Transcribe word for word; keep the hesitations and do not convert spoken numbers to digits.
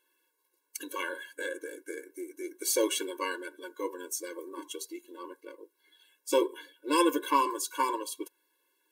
envir the, the, the, the, the social, environmental and governance level, not just economic level. So a lot of economists, economists would